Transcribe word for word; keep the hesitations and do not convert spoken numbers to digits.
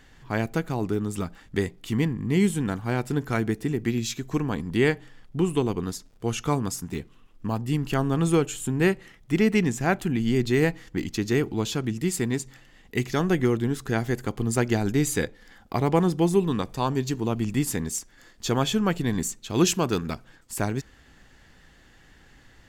Hayatta kaldığınızla ve kimin ne yüzünden hayatını kaybettiğiyle bir ilişki kurmayın diye, buzdolabınız boş kalmasın diye. Maddi imkanlarınız ölçüsünde dilediğiniz her türlü yiyeceğe ve içeceğe ulaşabildiyseniz, ekranda gördüğünüz kıyafet kapınıza geldiyse, arabanız bozulduğunda tamirci bulabildiyseniz, çamaşır makineniz çalışmadığında servis